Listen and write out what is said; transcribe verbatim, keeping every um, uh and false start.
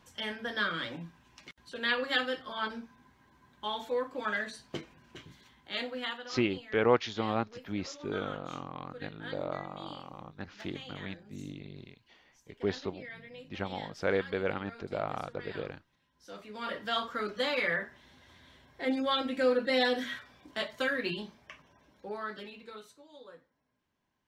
and the nine. So now we have it on all four corners. Sì, però ci sono tanti twist uh, nel, uh, nel film, quindi e questo diciamo sarebbe veramente da, da vedere. So if you want it velcroed there and you want them to go to bed at thirty or they need to go to school at